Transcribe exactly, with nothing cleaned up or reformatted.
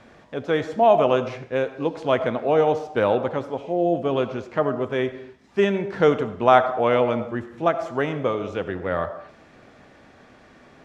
It's a small village. It looks like an oil spill because the whole village is covered with a thin coat of black oil and reflects rainbows everywhere.